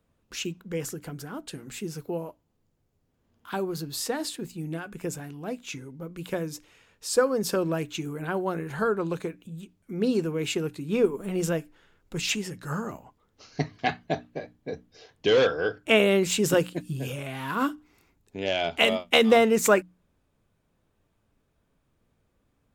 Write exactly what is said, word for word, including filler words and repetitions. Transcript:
she basically comes out to him. She's like, well, I was obsessed with you not because I liked you, but because so-and-so liked you, and I wanted her to look at me the way she looked at you. And he's like, but she's a girl. Duh. And she's like, yeah. Yeah. And uh, and then it's like,